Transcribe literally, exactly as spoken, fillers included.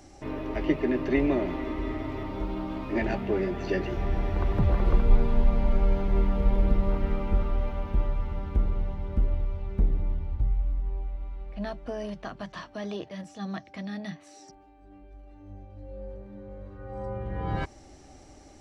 Aki kena terima dengan apa yang terjadi. Kenapa you tak patah balik dan selamatkan Anas?